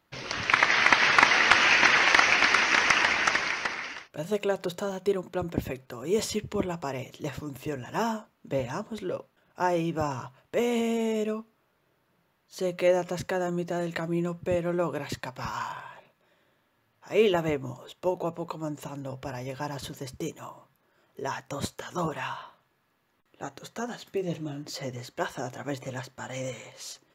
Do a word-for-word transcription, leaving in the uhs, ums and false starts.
Parece que la tostada tiene un plan perfecto y es ir por la pared. ¿Le funcionará? Veámoslo. Ahí va, pero... se queda atascada en mitad del camino, pero logra escapar. Ahí la vemos, poco a poco avanzando para llegar a su destino. La tostadora. La tostada Spider-Man se desplaza a través de las paredes.